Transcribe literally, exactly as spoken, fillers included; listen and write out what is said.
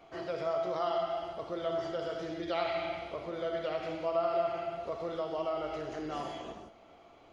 محدثاتها وكل محدثة بدعة وكل بدعة ضلالة وكل ضلالة في النار.